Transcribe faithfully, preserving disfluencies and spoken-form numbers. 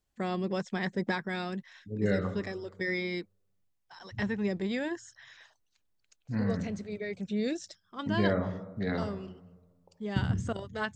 from like what's my ethnic background because I feel Yeah. like I look very uh, like ethnically ambiguous. People tend to Hmm. be very confused on that. Yeah. Yeah. Um, yeah, so that's